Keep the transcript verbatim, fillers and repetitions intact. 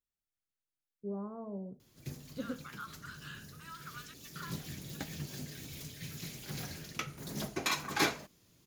哇哦，